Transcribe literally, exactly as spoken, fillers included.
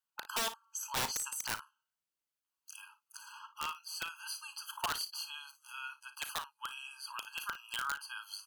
a code slash system. Yeah. Um, so this leads, of course, to the, the different ways or the different narratives